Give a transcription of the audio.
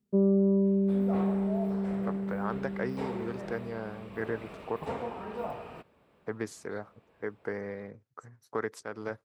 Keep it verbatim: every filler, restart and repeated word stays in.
طب عندك أي ميول تانية غير الكورة؟ تحب السباحة؟ تحب كرة سلة؟